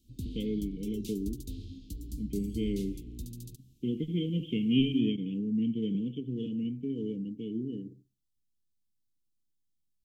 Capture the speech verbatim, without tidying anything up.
usar el, el autobús. Entonces, creo que sería una opción y en algún momento de noche seguramente, obviamente Uber.